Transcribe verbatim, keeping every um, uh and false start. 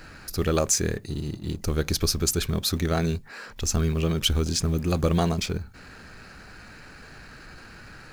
tu relacje i, i to, w jaki sposób jesteśmy obsługiwani. Czasami możemy przychodzić nawet dla barmana, czy